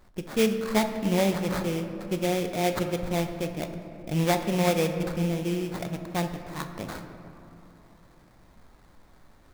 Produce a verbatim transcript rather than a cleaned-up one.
The Sid stepped noiselessly to the very edge of the pear thicket and reconnoitered between the leaves of a clump of cactus.